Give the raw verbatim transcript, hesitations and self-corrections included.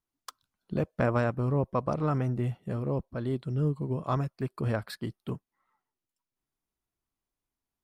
Lepe vajab Euroopa Parlamendi ja Euroopa Liidu Nõukogu ametlikku heakskiitu.